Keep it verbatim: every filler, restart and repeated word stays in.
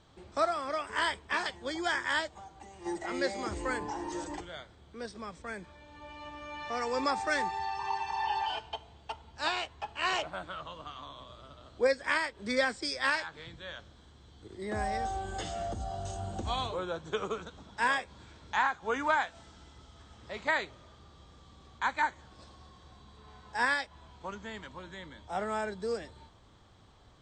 Hold on, hold on. Act, act. Where you at, act? I miss my friend. Yeah, do that. I miss my friend. Hold on, where's my friend? Act, act. hold on, hold on. Where's act? Do y'all see act? Act ain't there. You not here? Oh. Where's that dude? Act. Act, where you at? A K. Act, act. Act. Put his name in, put his name in. I don't know how to do it.